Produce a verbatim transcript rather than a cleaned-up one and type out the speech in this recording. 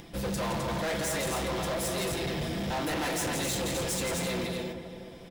Great to see him on the top. Steve, um, that makes an initial exchange.